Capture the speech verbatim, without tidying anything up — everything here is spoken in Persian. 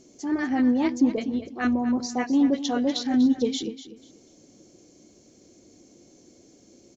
هم اهمیت می‌دهید اما مستقیم به چالش هم می‌کشید.